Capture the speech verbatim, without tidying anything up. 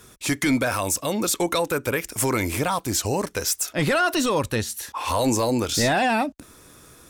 Je kunt bij Hans Anders ook altijd terecht voor een gratis hoortest. Een gratis hoortest? Hans Anders. Ja, ja.